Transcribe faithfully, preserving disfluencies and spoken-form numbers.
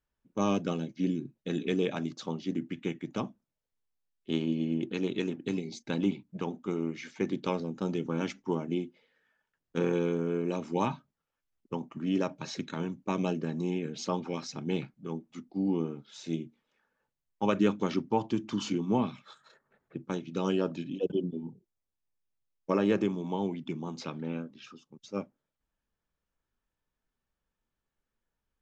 pas dans la ville, elle, elle est à l'étranger depuis quelque temps et elle est, elle est, elle est installée. Donc, euh, je fais de temps en temps des voyages pour aller euh, la voir. Donc, lui, il a passé quand même pas mal d'années euh, sans voir sa mère. Donc, du coup, euh, c'est, on va dire quoi, je porte tout sur moi. C'est pas évident. Il y a des, il y a des moments, voilà, il y a des moments où il demande sa mère, des choses comme ça.